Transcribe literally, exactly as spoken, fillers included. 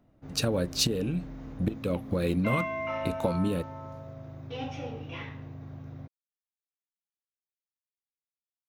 cawa acel bidok wa i not i kom mia